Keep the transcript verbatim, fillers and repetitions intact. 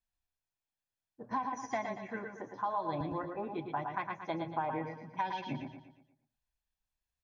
The Pakistani troops at Talaleng were aided by Pakistani fighters from Kashmir.